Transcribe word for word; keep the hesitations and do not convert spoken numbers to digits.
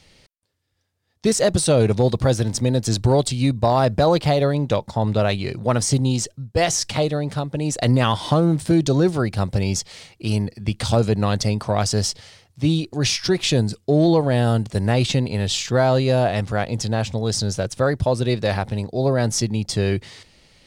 This episode of All the President's Minutes is brought to you by bella catering dot com dot a u, one of Sydney's best catering companies and now home food delivery companies in the covid nineteen crisis. The restrictions all around the nation in Australia, and for our international listeners, that's very positive. They're happening all around Sydney too.